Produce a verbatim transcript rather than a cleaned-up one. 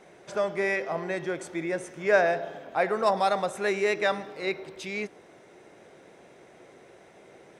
समझता हूँ कि हमने जो एक्सपीरियंस किया है, आई डोंट नो, हमारा मसला ये है कि हम एक चीज़